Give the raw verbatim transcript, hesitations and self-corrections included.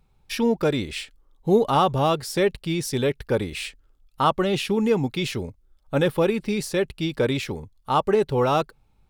શું કરીશ, હું આ ભાગ સેટ કી સિલેક્ટ કરીશ, આપણે શૂન્ય મૂકીશું અને ફરીથી સેટ કી કરીશું આપણે થોડાક